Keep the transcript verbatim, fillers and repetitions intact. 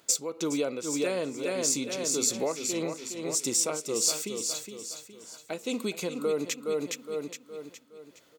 What do we understand when we see Jesus washing his disciples' feet? I think we can learn to learn to learn to learn to